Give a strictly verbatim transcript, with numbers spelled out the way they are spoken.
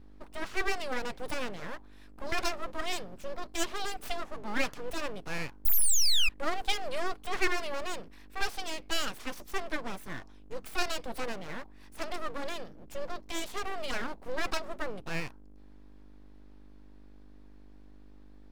국조 십일 의원에 도전하며 공화당 후보인 중국계 헬렌치 후보와 경쟁합니다. 론켄 뉴욕주 하원 의원은 플러싱 일대 사십삼 가구에서 육 선에 도전하며 상대 후보는 중국계 샤로미아 공화당 후보입니다.